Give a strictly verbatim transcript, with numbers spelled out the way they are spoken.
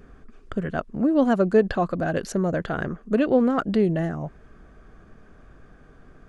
Put it up. We will have a good talk about it some other time, but it will not do now.